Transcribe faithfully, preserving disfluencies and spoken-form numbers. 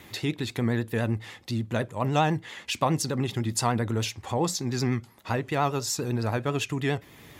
täglich gemeldet werden, die bleibt online. Spannend sind aber nicht nur die Zahlen der gelöschten Posts in diesem Halbjahres, in dieser Halbjahresstudie.